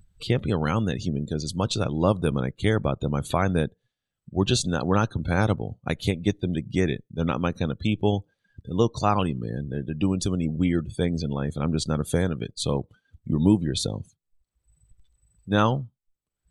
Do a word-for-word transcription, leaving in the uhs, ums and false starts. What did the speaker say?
can't be around that human because as much as I love them and I care about them, I find that we're just not, we're not compatible. I can't get them to get it. They're not my kind of people. They're a little cloudy, man. They're, they're doing too many weird things in life, and I'm just not a fan of it. So you remove yourself. Now,